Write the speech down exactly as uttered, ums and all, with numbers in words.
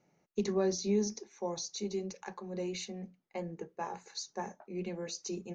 It was used for student accommodation and the Bath Spa University in